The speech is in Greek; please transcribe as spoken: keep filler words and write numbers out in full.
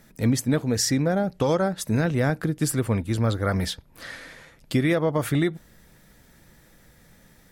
Εμείς την έχουμε σήμερα, τώρα, στην άλλη άκρη της τηλεφωνικής μας γραμμής. Κυρία Παπαφιλίππου.